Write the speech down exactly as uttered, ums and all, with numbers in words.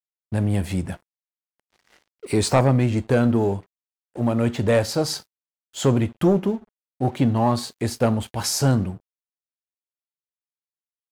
na minha vida. Eu estava meditando uma noite dessas sobre tudo o que nós estamos passando.